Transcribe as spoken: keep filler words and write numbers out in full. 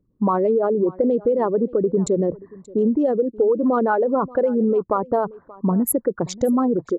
மழையால் எத்தனை பேர் அவதிப்படுகின்றனர். இந்தியாவில் போதுமான அளவு அக்கறையின்மை பார்த்தா மனசுக்கு கஷ்டமா இருக்கு.